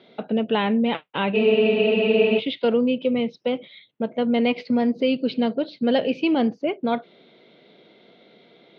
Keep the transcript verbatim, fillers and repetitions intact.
अपने प्लान में आगे कोशिश करूंगी कि मैं इस पे मतलब मैं नेक्स्ट मंथ से ही कुछ ना कुछ मतलब इसी मंथ से नॉट